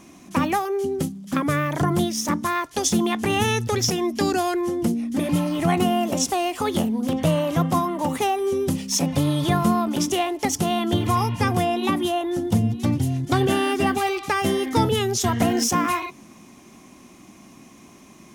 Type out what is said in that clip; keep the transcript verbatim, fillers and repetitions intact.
Talón, amarro mis zapatos y me aprieto el cinturón. Me miro en el espejo y en mi pelo pongo gel. Cepillo mis dientes que mi boca huela bien. Doy media vuelta y comienzo a pensar.